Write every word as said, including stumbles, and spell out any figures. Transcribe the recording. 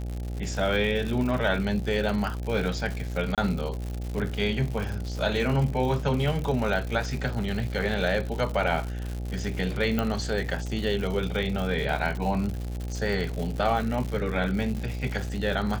Isabel uno realmente era más poderosa que Fernando, porque ellos pues salieron un poco de esta unión como las clásicas uniones que había en la época para que, sí, que el reino, no sé, de Castilla y luego el reino de Aragón se juntaban, ¿no? Pero realmente es que Castilla era más